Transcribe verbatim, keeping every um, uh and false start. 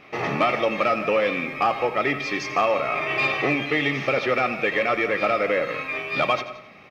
Marlon Brando en Apocalipsis ahora. Un film impresionante que nadie dejará de ver. La más